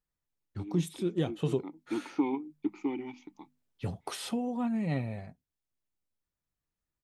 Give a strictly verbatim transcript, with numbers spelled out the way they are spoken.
浴室、いや、そうそう。浴槽、浴槽ありましたか？浴槽がね、